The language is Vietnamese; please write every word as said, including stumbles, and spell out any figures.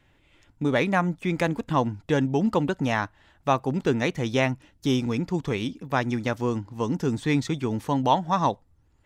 mười bảy năm chuyên canh quýt hồng trên bốn công đất nhà, và cũng từng ấy thời gian, chị Nguyễn Thu Thủy và nhiều nhà vườn vẫn thường xuyên sử dụng phân bón hóa học.